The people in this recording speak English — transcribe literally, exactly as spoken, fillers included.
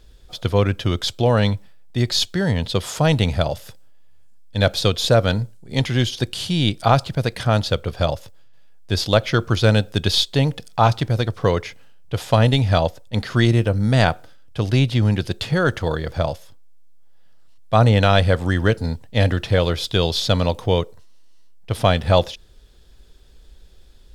It's devoted to exploring the experience of finding health. In episode seven, we introduced the key osteopathic concept of health. This lecture presented the distinct osteopathic approach to finding health and created a map to lead you into the territory of health. Bonnie and I have rewritten Andrew Taylor Still's seminal quote, "To find health,